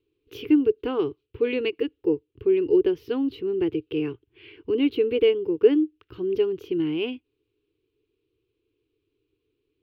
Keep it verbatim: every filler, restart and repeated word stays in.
지금부터 볼륨의 끝곡 볼륨 오더송 주문받을게요. 오늘 준비된 곡은 검정치마의